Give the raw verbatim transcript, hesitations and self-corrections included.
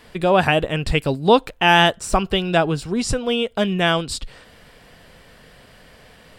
to go ahead and take a look at something that was recently announced